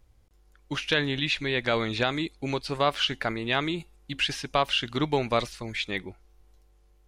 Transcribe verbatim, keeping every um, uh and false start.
"Uszczelniliśmy je gałęziami, umocowawszy kamieniami i przysypawszy grubą warstwą śniegu."